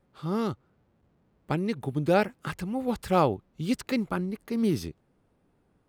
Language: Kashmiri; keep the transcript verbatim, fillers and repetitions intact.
ہان! پننہ گُمہ دار اتھٕ مہ وۄتھراو یِتھ کٔنۍ پننہ قمیضہ۔